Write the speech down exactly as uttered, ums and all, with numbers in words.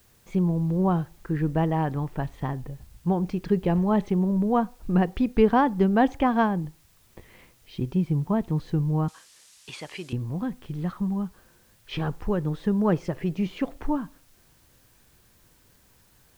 C'est mon moi que je balade en façade. Mon petit truc à moi, c'est mon moi, ma pipérade de mascarade. J'ai des émois dans ce moi, et ça fait des mois qu'il larmoie. J'ai un poids dans ce moi, et ça fait du surpoids.